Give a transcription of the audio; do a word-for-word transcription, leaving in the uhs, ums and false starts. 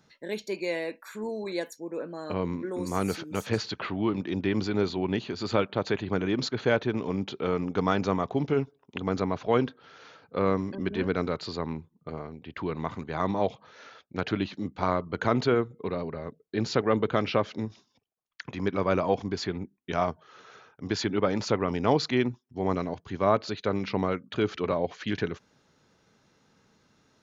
richtige Crew jetzt, wo du immer ähm, losziehst? Mal eine, eine feste Crew in, in dem Sinne so nicht. Es ist halt tatsächlich meine Lebensgefährtin und äh, ein gemeinsamer Kumpel, ein gemeinsamer Freund, ähm, mhm. mit dem wir dann da zusammen äh, die Touren machen. Wir haben auch natürlich ein paar Bekannte oder, oder Instagram-Bekanntschaften, die mittlerweile auch ein bisschen, ja, ein bisschen über Instagram hinausgehen, wo man dann auch privat sich dann schon mal trifft oder auch viel telefoniert.